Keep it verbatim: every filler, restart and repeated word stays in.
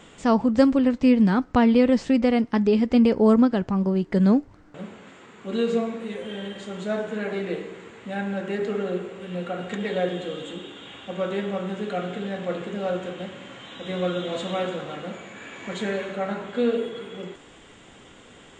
സൗഹൃദം പുലർത്തിയിരുന്ന പള്ളിയോര ശ്രീധരൻ അദ്ദേഹത്തിന്റെ ഓർമ്മകൾ പങ്കുവയ്ക്കുന്നു. ഒരു ദിവസം സംസാരത്തിനിടയിൽ ഞാൻ അദ്ദേഹത്തോട് പിന്നെ കണക്കിൻ്റെ കാര്യം ചോദിച്ചു. അപ്പോൾ അദ്ദേഹം പറഞ്ഞത് കണക്കിൽ ഞാൻ പഠിക്കുന്ന കാലത്ത് തന്നെ അദ്ദേഹം വളരെ മോശമായിരുന്നെന്നാണ്. പക്ഷേ കണക്ക്